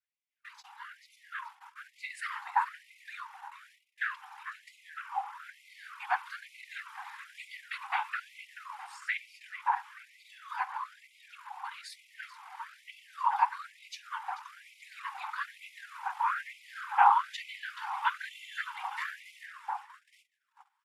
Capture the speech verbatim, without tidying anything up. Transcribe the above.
dễ dàng với cả điều điều thì bạn có thể biết được những bên cạnh đó sẽ khiến bạn khó khăn hơn, những mối quan hệ xung đột khó khăn hơn như chính bạn đã có những khi là nghiêm khắc đến từ quá đó, cho nên là bạn cần phải định